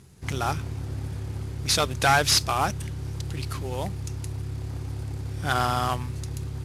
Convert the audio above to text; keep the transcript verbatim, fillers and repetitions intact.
We saw the dive spot. Pretty cool. Um,